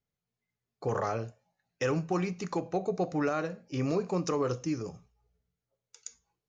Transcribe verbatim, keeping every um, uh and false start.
Corral era un político poco popular y muy controvertido.